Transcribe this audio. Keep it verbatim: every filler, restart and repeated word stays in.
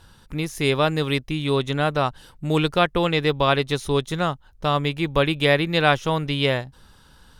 अपनी सेवानिवृत्ति योजना दा मुल्ल घट्ट होने दे बारे च सोचना तां मिगी बड़ी गैहरी निराशा होंदी ऐ।